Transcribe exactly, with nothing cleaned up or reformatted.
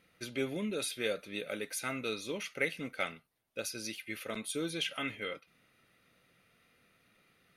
Es ist bewundernswert, wie Alexander so sprechen kann, dass es sich wie Französisch anhört.